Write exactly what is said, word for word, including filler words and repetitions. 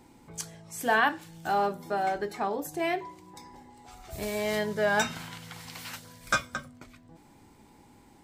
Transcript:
slab of uh, the towel stand, and uh,